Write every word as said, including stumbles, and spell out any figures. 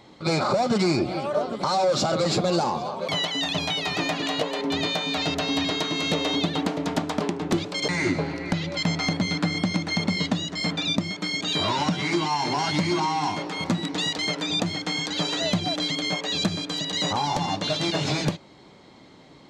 खुद जी आओ सर बिस्मिल्लाह।